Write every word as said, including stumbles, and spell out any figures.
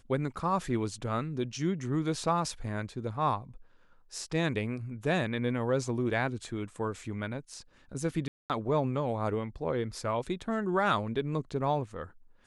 When the coffee was done, the Jew drew the saucepan to the hob, standing then in an irresolute attitude for a few minutes, as if he did not well know how to employ himself. He turned round and looked at Oliver.